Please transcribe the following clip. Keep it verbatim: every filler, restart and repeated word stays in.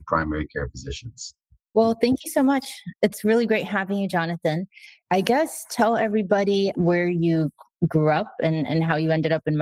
primary care physicians. Well, thank you so much. It's really great having you, Jonathan. I guess tell everybody where you grew up and, and how you ended up in